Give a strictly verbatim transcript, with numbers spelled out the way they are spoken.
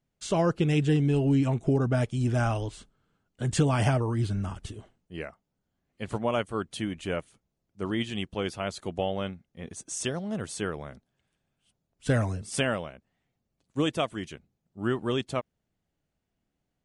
Sark and A J Milwee on quarterback evals until I have a reason not to. Yeah. And from what I've heard, too, Jeff, the region he plays high school ball in, is it Saraland or Saraland? Saraland. Saraland. Really tough region. Real, really tough.